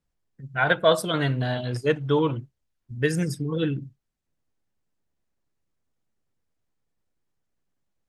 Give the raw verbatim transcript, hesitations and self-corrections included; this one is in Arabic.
انت عارف اصلا ان زد دول بيزنس موديل.